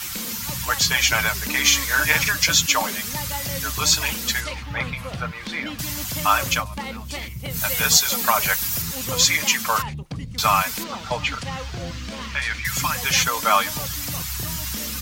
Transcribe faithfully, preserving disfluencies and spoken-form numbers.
Quick station identification here. If you're just joining, you're listening to Making the Museum. I'm Jonathan L G, and this is a project of C H U Park Design and Culture. Hey, if you find this show valuable,